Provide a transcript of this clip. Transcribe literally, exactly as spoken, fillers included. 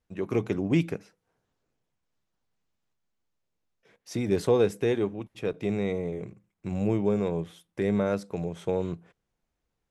Yo creo que lo ubicas. Sí, de Soda Stereo, pucha, tiene muy buenos temas como son